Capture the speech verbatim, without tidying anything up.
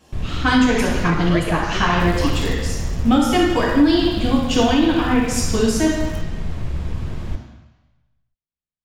Hundreds of companies that hire teachers. Most importantly, you'll join our exclusive